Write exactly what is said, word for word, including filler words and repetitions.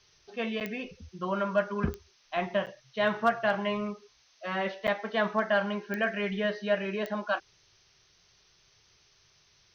उसके लिए भी दो number tool enter, chamfer turning, step chamfer turning, fillet radius या रेडियस हम कर